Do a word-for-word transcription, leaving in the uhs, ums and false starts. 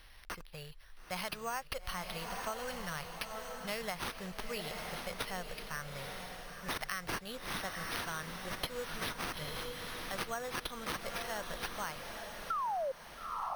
They had arrived at Padley the following night, no less than three of the Fitzherbert family, Mister Anthony, the seventh son, with two of his sisters, as well as Thomas Fitzherbert's wife.